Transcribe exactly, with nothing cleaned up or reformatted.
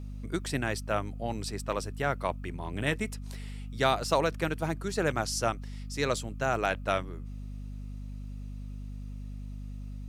Yksi näistä on siis tällaiset jääkaappimagneetit, ja sä olet käynyt vähän kyselemässä siellä sun täällä, että